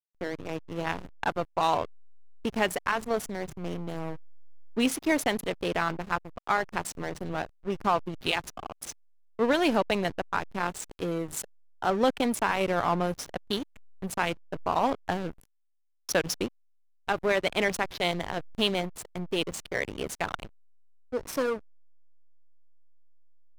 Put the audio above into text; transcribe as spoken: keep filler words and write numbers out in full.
very idea of a fault, because as listeners may know, we secure sensitive data on behalf of our customers in what we call V G S vaults. We're really hoping that the podcast is a look inside, or almost a peek inside the vault of, so to speak, of where the intersection of payments and data security is going. So